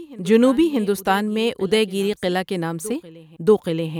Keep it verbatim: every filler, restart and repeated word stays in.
جنوبی ہندوستان میں ادے گیری قلعہ کے نام سے دو قلعے ہیں۔